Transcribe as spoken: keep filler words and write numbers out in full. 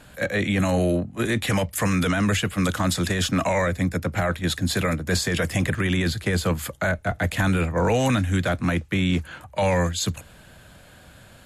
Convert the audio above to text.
uh, you know, it came up from the membership, from the consultation, or I think that the party is considering at this stage. I think it really is a case of a, a candidate of our own and who that might be, or support.